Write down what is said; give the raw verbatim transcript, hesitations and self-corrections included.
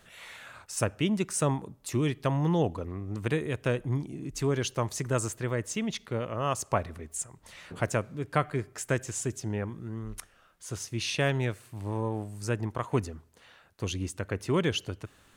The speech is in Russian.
С аппендиксом теорий там много. Это теория, что там всегда застревает семечко, она оспаривается. Хотя, как и, кстати, с этими, со свещами в, в заднем проходе. Тоже есть такая теория, что это